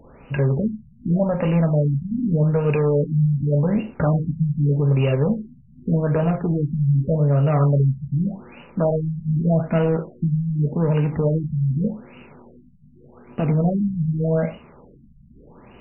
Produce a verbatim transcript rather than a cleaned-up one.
மூணத்துலேயும் நம்ம எந்த ஒரு வந்து டிரான்சாக்ஷன் செய்ய முடியாது. உங்கள் டொமஸ்டிகேஷன் நீங்கள் வந்து ஆன் பண்ணி இன்டர்நேஷ்னல் உங்களுக்கு தேவைப்படுது. பார்த்தீங்கன்னா